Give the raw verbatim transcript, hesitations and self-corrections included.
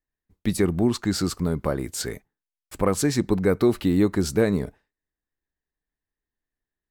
Петербургской сыскной полиции. В процессе подготовки ее к изданию